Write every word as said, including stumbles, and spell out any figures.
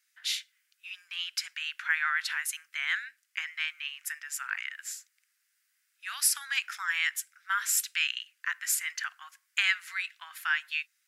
You need to be prioritizing them and their needs and desires. Your soulmate clients must be at the center of every offer you